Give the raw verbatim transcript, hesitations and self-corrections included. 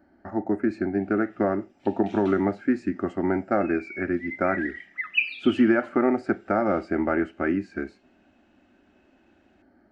bajo coeficiente intelectual o con problemas físicos o mentales hereditarios. Sus ideas fueron aceptadas en varios países.